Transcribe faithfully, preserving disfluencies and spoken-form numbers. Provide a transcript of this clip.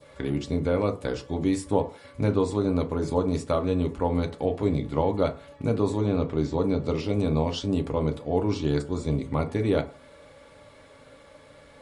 krivičnih dela, teško ubistvo, nedozvoljena proizvodnja i stavljanje u promet opojnih droga, nedozvoljena proizvodnja, držanje, nošenje i promet oružja i eksplozivnih materija,